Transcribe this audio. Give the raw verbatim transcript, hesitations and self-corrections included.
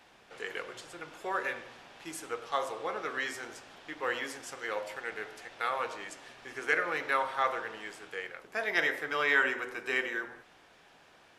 data, which is an important piece of the puzzle. One of the reasons people are using some of the alternative technologies is because they don't really know how they're going to use the data. Depending on your familiarity with the data you're